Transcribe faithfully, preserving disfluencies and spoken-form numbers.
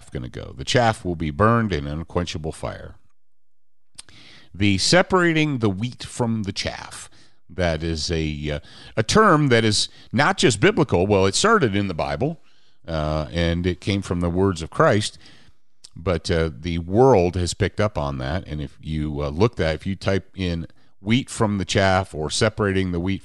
going to go. The chaff will be burned in unquenchable fire. The separating the wheat from the chaff. That is a, uh, a term that is not just biblical. Well, it started in the Bible, uh, and it came from the words of Christ. But uh, the world has picked up on that. And if you uh, look that, if you type in wheat from the chaff or separating the wheat